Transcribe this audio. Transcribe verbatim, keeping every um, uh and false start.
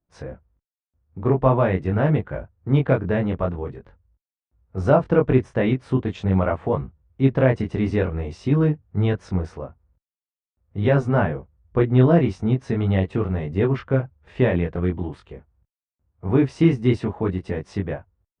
Групповая динамика никогда не подводит. Завтра предстоит суточный марафон, и тратить резервные силы нет смысла. Я знаю, подняла ресницы миниатюрная девушка в фиолетовой блузке. Вы все здесь уходите от себя.